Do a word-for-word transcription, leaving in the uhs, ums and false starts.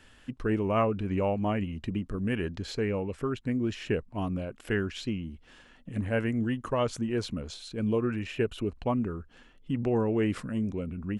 He prayed aloud to the Almighty to be permitted to sail the first English ship on that fair sea, and having recrossed the isthmus and loaded his ships with plunder, he bore away for England and reached